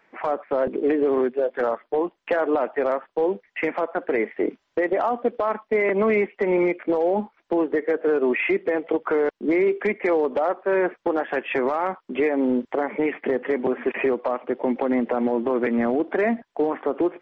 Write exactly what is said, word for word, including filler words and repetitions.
fața liderului de Tiraspol, chiar la Tiraspol și în fața presei. Pe de altă parte, nu este nimic nou spus de către rușii, pentru că ei câteodată spun așa ceva, gen Transnistria trebuie să fie o parte componentă a Moldovei neutre, cu un statut